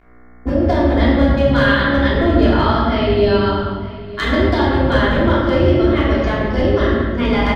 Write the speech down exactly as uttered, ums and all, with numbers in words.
Đứng tên mình anh Minh nhưng mà anh Minh ảnh có vợ thì, ờ, ảnh đứng tên nhưng mà nếu mà ký thì vẫn hai vợ chồng ký mà. Này là